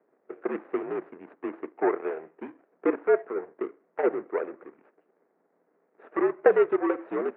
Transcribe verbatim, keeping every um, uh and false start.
tre sei mesi di spese correnti per far fronte a eventuali imprevisti. Sfrutta le agevolazioni